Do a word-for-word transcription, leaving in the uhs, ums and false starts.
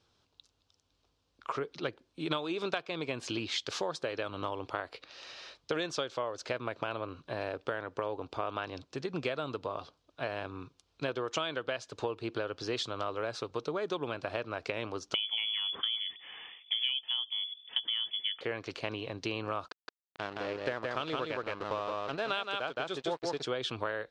like, you know, even that game against Laois, the first day down in Nolan Park, their inside forwards, Kevin McManaman, uh, Bernard Brogan, Paul Mannion, they didn't get on the ball. Um, now, they were trying their best to pull people out of position and all the rest of it, but the way Dublin went ahead in that game was Kieran Kilkenny and Dean Rock and uh, Dermot Connolly were getting on the ball. And then after that, that just worked a situation where